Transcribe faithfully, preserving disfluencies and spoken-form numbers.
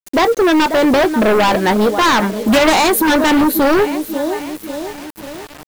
dan celana pendek berwarna hitam. G W S mantan musuh